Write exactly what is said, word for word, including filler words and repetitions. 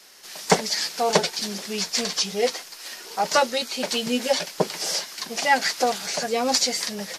хатуурын бийжүүлж ирээд одоо бид хэдийг нэлээд хатуур болохоор ямар ч хэсэн нэг